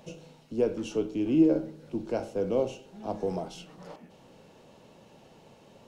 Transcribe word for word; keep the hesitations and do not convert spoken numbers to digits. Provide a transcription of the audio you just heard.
για τη σωτηρία του καθενός από μας.